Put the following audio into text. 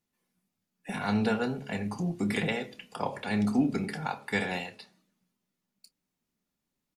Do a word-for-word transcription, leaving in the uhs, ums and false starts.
Wer anderen eine Grube gräbt, braucht ein Grubengrabgerät.